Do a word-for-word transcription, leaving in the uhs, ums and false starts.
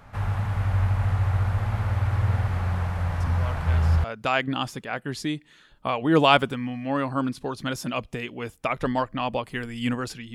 Uh, diagnostic accuracy. Uh, we are live at the Memorial Hermann Sports Medicine update with Doctor Mark Knobloch here at the University of